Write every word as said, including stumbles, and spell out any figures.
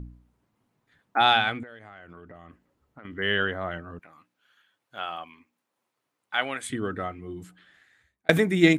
Uh, I'm very high on Rodon. I'm very high on Rodon. Um, I want to see Rodon move. I think the Yankees